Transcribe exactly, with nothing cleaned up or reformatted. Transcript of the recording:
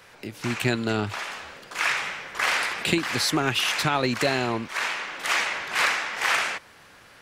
if he can uh, keep the smash tally down.